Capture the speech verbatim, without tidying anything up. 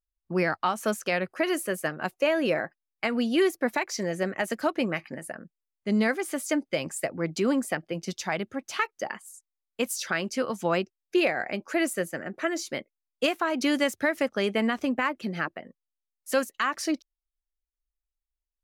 We are also scared of criticism, of failure, and we use perfectionism as a coping mechanism. The nervous system thinks that we're doing something to try to protect us. It's trying to avoid fear and criticism and punishment. If I do this perfectly, then nothing bad can happen. So it's actually